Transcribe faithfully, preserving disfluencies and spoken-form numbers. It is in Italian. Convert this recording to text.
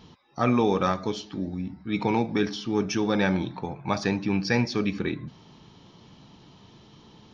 Allora costui riconobbe il suo giovane amico, ma sentì un senso di freddo.